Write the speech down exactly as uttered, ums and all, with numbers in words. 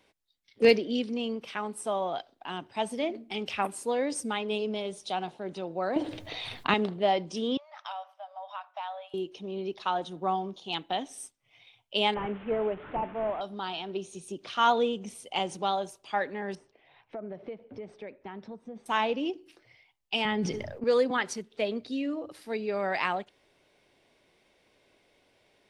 Good evening, Council uh, President and Councilors. My name is Jennifer DeWorth. I'm the Dean of the Mohawk Valley Community College Rome campus, and I'm here with several of my M V C C colleagues as well as partners from the Fifth District Dental Society, and really want to thank you for your allocation